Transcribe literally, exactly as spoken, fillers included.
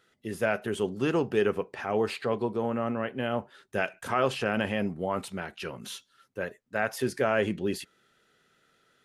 is that there's a little bit of a power struggle going on right now, that Kyle Shanahan wants Mac Jones. That that's his guy. He believes